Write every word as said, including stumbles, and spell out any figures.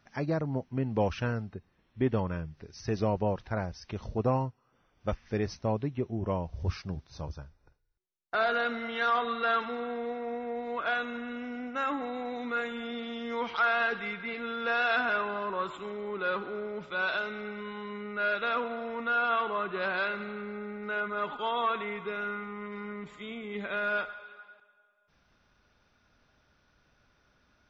اگر مؤمن باشند بدانند سزاوارتر است که خدا و فرستاده او را خشنود سازند. الم یعلموا انه من یحادد الله ورسوله فان له نار جهنم خالدا فیها.